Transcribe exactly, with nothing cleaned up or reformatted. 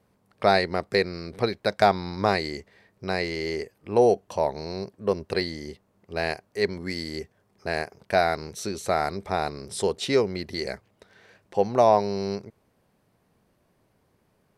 กลายมาเป็นผลิตกรรมใหม่ในโลกของดนตรีและ เอ็ม วี และการสื่อสารผ่านโซเชียลมีเดียผมลอง